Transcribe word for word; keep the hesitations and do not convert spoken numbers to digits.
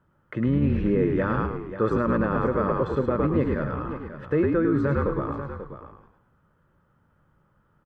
Kníh je ja, to znamená prvá osoba vynechaná. V tejto ju zachoval.